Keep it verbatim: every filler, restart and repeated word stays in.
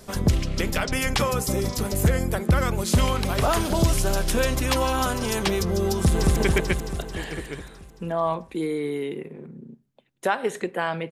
Bambuza twenty-one yemibuzo. Non, puis toi, est-ce que tu as un métier